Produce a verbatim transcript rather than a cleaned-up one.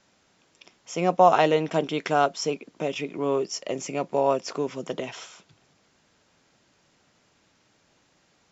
Singapore Island Country Club Saint Patrick's Roads and Singapore School For The Deaf